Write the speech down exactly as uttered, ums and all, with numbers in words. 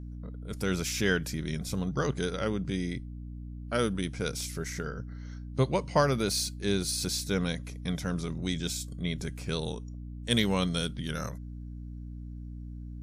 if there's a shared T V and someone broke it, I would be, I would be pissed for sure. But what part of this is systemic in terms of we just need to kill anyone that, you know,